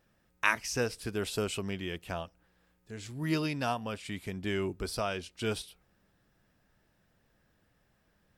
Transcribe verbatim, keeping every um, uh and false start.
access to their social media account, there's really not much you can do besides just